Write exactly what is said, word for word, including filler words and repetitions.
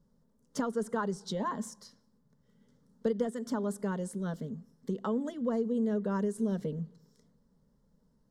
tells us God is just, but it doesn't tell us God is loving. The only way we know God is loving